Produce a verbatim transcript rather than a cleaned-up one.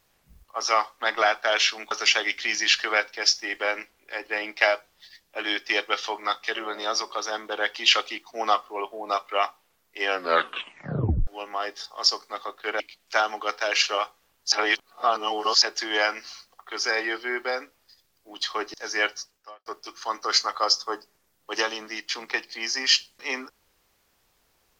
az a meglátásunk, gazdasági krízis következtében egyre inkább előtérbe fognak kerülni azok az emberek is, akik hónapról hónapra élnek. Majd azoknak a körek támogatásra valószínűleg a közeljövőben, úgyhogy ezért tartottuk fontosnak azt, hogy, hogy elindítsunk egy krízist. Én